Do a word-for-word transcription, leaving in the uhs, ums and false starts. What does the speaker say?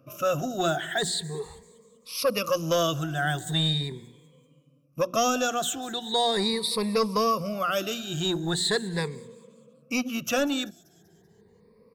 فهو حسبه صدق الله العظيم. وقال رسول الله صلى الله عليه وسلم اجتنب